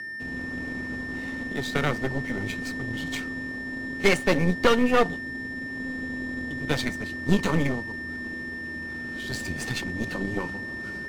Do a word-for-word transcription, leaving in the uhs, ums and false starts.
Jeszcze raz wygłupiłem się w swoim życiu. Jestem ni to, ni obo. I ty też jesteś ni to, ni obo. Wszyscy jesteśmy ni to, ni obo.